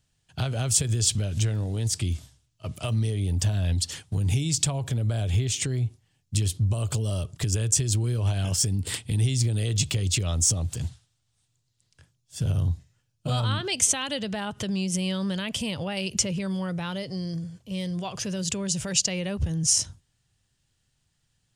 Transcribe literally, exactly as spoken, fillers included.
I've, I've said this about General Winsky a, a million times. When he's talking about history, just buckle up because that's his wheelhouse, and, and he's going to educate you on something. So, well, um, I'm excited about the museum, and I can't wait to hear more about it and, and walk through those doors the first day it opens.